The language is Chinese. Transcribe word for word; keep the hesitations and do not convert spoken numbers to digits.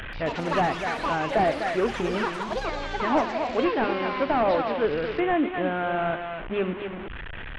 呃，他们在呃在游行，然后我就想知道，就是虽然呃你